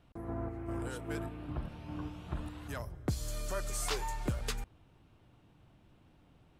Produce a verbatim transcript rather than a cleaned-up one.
Yo, Percocet, yeah.